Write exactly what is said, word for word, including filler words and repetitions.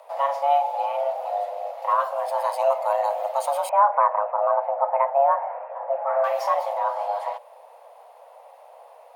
Entonces, el trabajo que nosotros hacemos con los grupos asociados para transformarlos en cooperativas y formalizar ese trabajo de negociación.